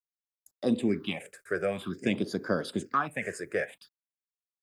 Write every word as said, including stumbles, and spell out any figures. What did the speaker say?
into a gift for those who think it's a curse, because I think it's a gift.